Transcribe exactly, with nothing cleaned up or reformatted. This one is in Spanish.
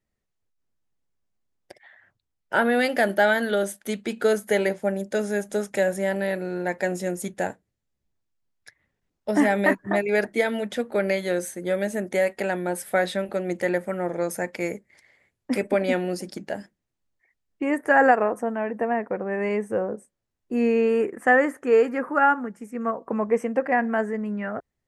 A mí me encantaban los típicos telefonitos estos que hacían en la cancioncita. O sea, me, me divertía mucho con ellos. Yo me sentía que la más fashion con mi teléfono rosa que, que ponía musiquita. Tienes toda la razón, ahorita me acordé de esos. Y ¿sabes qué? Yo jugaba muchísimo, como que siento que eran más de niños.